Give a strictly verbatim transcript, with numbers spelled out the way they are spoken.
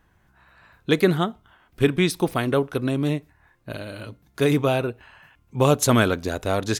लेकिन हाँ, फिर भी इसको फाइंड आउट करने में आ, कई बार बहुत समय लग जाता है, और जिस